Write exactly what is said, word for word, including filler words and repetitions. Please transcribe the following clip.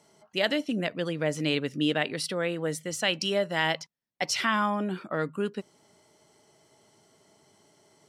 The other thing that really resonated with me about your story was this idea that a town or a group of